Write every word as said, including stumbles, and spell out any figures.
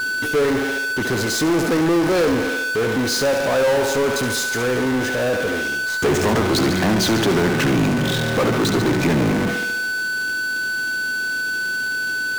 thing, because as soon as they move in, they're beset by all sorts of strange happenings. They thought it was the answer to their dreams, but it was the beginning.